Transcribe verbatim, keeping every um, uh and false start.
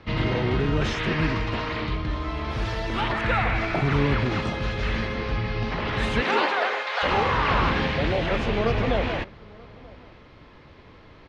俺が仕留める。これはどうだ。この星もらったも